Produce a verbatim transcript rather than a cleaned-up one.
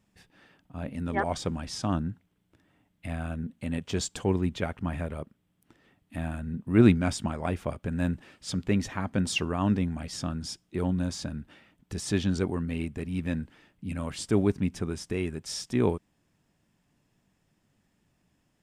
uh, in the yep. loss of my son. And, and it just totally jacked my head up and really messed my life up. And then some things happened surrounding my son's illness and decisions that were made that even, you know, are still with me to this day, that still